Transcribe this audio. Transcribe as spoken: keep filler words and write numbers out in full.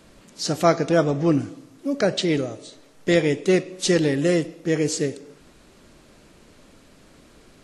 să facă treabă bună, nu ca ceilalți, P R T, C L L, P R S.